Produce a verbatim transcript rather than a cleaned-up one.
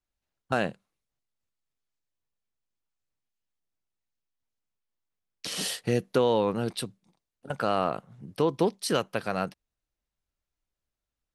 はい。えっと、なんかちょ、なんか、ど、どっちだったかな。